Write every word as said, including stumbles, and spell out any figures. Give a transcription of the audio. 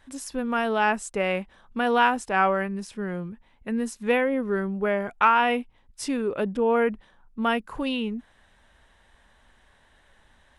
to spend my last day, my last hour in this room, in this very room where I, too, adored my queen.